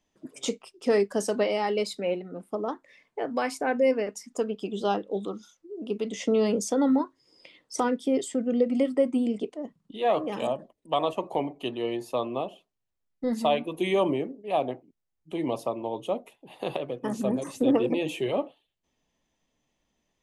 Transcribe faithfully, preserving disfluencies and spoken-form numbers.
Küçük köy, kasabaya yerleşmeyelim mi falan. Ya başlarda evet tabii ki güzel olur gibi düşünüyor insan ama sanki sürdürülebilir de değil gibi. Yok Yani. ya. Bana çok komik geliyor insanlar. Hı hı. Saygı duyuyor muyum? Yani duymasan ne olacak? Evet, Hı hı. insanlar istediğini yaşıyor.